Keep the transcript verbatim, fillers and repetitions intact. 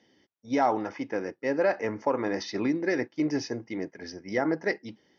Hi ha una fita de pedra en forma de cilindre de quinze centímetres de diàmetre i